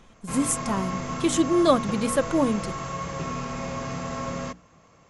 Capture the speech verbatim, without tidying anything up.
This time, you should not be disappointed.